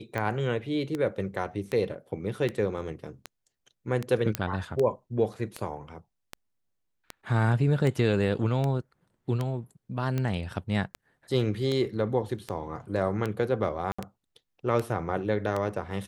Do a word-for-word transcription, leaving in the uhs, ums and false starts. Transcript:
อีกการ์ดหนึ่งนะพี่ที่แบบเป็นการ์ดพิเศษอ่ะผมไม่เคยเจอมาเหมือนกันมันจะเป็นคือการอะไรครับการ์ดบวกบวกสิบสองครับหาพี่ไม่เคยเจอเลยอูโนอูโนบ้านไหนครับเนี่ยจริงพี่แล้วบวกสิบสองอ่ะแล้วมันก็จะแบบว่าเราสามารถเลือกได้ว่าจะให้